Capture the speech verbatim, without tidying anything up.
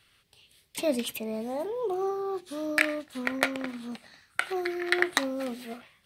Karıştıralım. Bu, bu, bu, bu, bu, bu.